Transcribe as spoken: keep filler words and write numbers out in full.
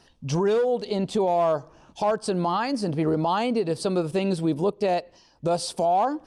drilled into our hearts and minds and to be reminded of some of the things we've looked at thus far.